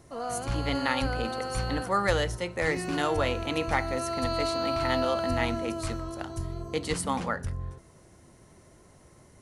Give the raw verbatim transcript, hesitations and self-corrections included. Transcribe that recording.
to even nine pages. And if we're realistic, there is no way any practice can efficiently handle a nine-page super quill. It just won't work.